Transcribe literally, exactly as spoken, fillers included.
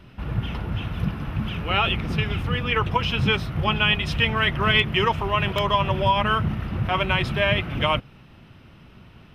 Well, you can see the three liter pushes this one ninety Stingray great. Beautiful running boat on the water. Have a nice day, and God